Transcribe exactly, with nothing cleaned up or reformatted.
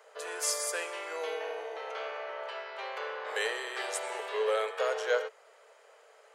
Senhor, mesmo planta de